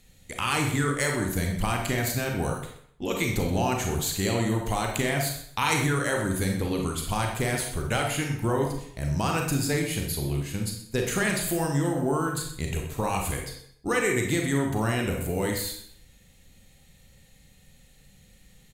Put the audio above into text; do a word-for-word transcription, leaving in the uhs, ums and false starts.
I Hear Everything Podcast Network. Looking to launch or scale your podcast? I Hear Everything delivers podcast production, growth, and monetization solutions that transform your words into profit. Ready to give your brand a voice?